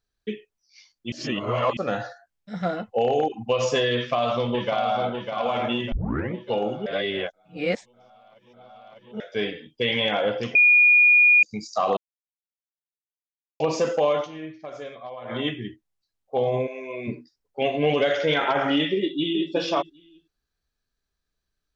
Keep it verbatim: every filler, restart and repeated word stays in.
e sim, né? Uhum. Ou você faz um lugar, um lugar o amigo todo. Aí, yes. tem, tem, eu tenho que instalar. Você pode fazer ao ar livre com, com num lugar que tenha ar livre e fechado.